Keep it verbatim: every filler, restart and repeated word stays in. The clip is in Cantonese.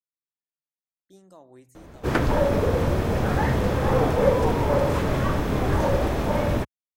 邊個會知道